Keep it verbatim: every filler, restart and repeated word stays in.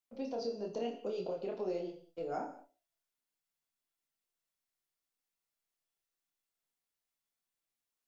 propia estación del tren. Oye, ¿y cualquiera podría llegar?